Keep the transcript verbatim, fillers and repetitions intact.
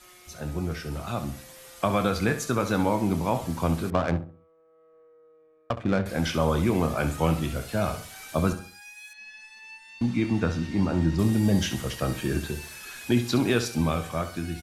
Es ist ein wunderschöner Abend. Aber das Letzte, was er morgen gebrauchen konnte, war ein... vielleicht ein schlauer Junge, ein freundlicher Kerl. Aber zugeben, dass es ihm an gesundem Menschenverstand fehlte. Nicht zum ersten Mal fragte sich